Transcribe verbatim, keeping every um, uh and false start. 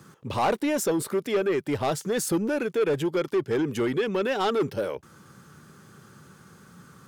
ભારતીય સંસ્કૃતિ અને ઇતિહાસને સુંદર રીતે રજૂ કરતી ફિલ્મ જોઈને મને આનંદ થયો.